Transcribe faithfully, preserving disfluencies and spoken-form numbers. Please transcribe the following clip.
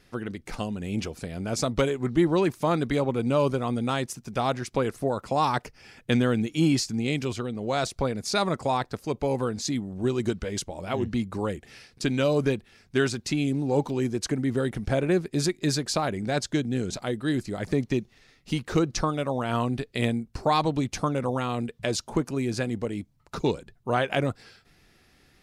We're going to become an Angel fan. That's not, but it would be really fun to be able to know that on the nights that the Dodgers play at four o'clock and they're in the East and the Angels are in the West playing at seven o'clock to flip over and see really good baseball. That mm. would be great. To know that there's a team locally that's going to be very competitive is is exciting. That's good news. I agree with you. I think that he could turn it around and probably turn it around as quickly as anybody could, right? I don't